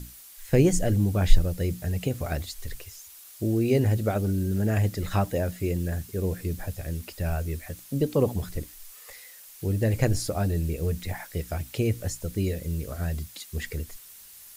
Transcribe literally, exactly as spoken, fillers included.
فيسأل مباشرة طيب أنا كيف أعالج التركيز؟ وينهج بعض المناهج الخاطئة في أنه يروح يبحث عن كتاب، يبحث بطرق مختلفة. ولذلك هذا السؤال اللي أوجه حقيقة، كيف أستطيع أني أعالج مشكلة